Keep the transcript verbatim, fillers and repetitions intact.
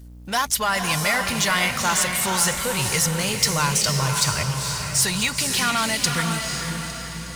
That's why the American Giant Classic Full Zip Hoodie is made to last a lifetime, so you can count on it to bring you